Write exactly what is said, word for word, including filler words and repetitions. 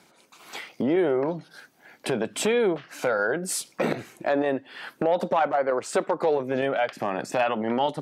u to the two thirds, and then multiply by the reciprocal of the new exponent. So that'll be multiplied